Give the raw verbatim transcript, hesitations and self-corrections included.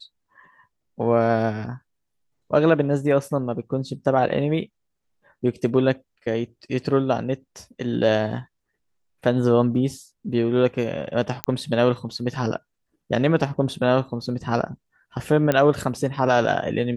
و... واغلب الناس دي اصلا ما بتكونش متابعه الانمي، بيكتبوا لك يت- يترول على النت. الفانز وان بيس بيقولوا لك ما تحكمش من اول خمسمية حلقه. يعني ايه ما تحكمش من اول خمسمية حلقه؟ حرفيا من اول خمسين حلقه لا الانمي